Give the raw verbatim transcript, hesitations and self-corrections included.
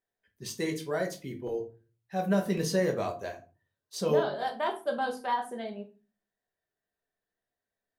The states' rights people have nothing to say about that. No, So that that's the most fascinating